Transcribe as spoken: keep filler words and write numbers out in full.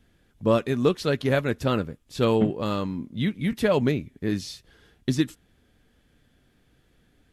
but it looks like you're having a ton of it. So um, you you tell me, is is it